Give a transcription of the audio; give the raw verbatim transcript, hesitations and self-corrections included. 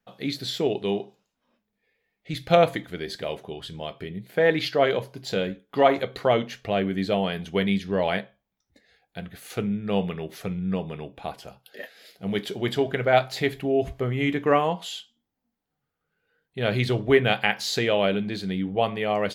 He's the sort that he's perfect for this golf course, in my opinion. Fairly straight off the tee. Great approach play with his irons when he's right. And phenomenal, phenomenal putter. Yeah. And we're, t- we're talking about Tiff Dwarf Bermuda grass. You know, he's a winner at Sea Island, isn't he? He won the R S